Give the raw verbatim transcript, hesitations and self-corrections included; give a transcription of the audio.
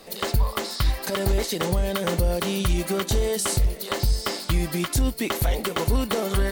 Got a way she don't want nobody, you go chase. You be too big, fine girl, but who does red?